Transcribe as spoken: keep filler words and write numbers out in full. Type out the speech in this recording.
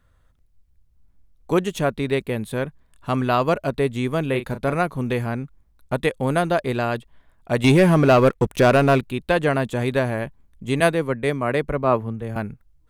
ਕੁਝ ਛਾਤੀ ਦੇ ਕੈਂਸਰ ਹਮਲਾਵਰ ਅਤੇ ਜੀਵਨ ਲਈ ਖ਼ਤਰਨਾਕ ਹੁੰਦੇ ਹਨ ਅਤੇ ਉਹਨਾਂ ਦਾ ਇਲਾਜ ਅਜਿਹੇ ਹਮਲਾਵਰ ਉਪਚਾਰਾਂ ਨਾਲ ਕੀਤਾ ਜਾਣਾ ਚਾਹੀਦਾ ਹੈ ਜਿਨ੍ਹਾਂ ਦੇ ਵੱਡੇ ਮਾੜੇ ਪ੍ਰਭਾਵ ਹੁੰਦੇ ਹਨ।